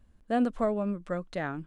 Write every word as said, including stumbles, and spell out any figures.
Then the poor woman broke down.